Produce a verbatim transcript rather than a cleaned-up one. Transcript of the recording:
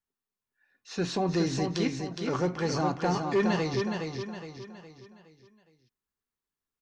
Ce sont des, Ce sont équipes, des équipes représentant, représentant une région. Une région.